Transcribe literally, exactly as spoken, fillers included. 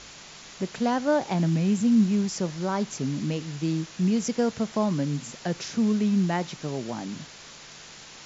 The clever and amazing use of lighting made the musical performance a truly magical one.